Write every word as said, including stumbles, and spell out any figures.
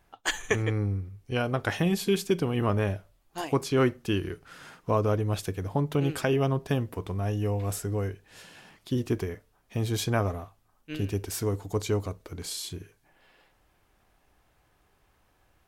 うん、いやなんか編集してても今ね、はい、心地よいっていうワードありましたけど、本当に会話のテンポと内容がすごい聞いてて、編集しながら聞いててすごい心地よかったですし、